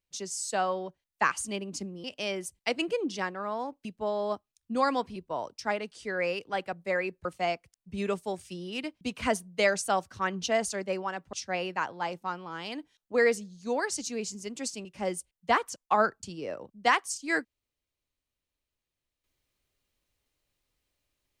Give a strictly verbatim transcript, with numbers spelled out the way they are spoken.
is so fascinating to me is I think in general, people, normal people try to curate like a very perfect, beautiful feed because they're self-conscious or they want to portray that life online. Whereas your situation is interesting because that's art to you. That's your